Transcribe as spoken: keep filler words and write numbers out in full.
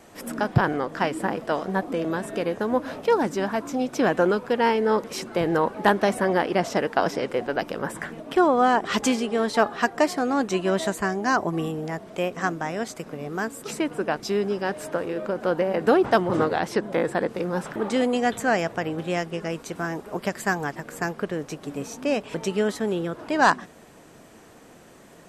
ふつかかんの開催となっていますけれども、今日がじゅうはちにちはどのくらいの出店の団体さんがいらっしゃるか教えていただけますか。今日ははちじぎょうしょ、はちかしょの事業所さんがお見えになって販売をしてくれます。季節がじゅうにがつということで、どういったものが出店されていますか。じゅうにがつはやっぱり売り上げが一番お客さんがたくさん来る時期でして、事業所によっては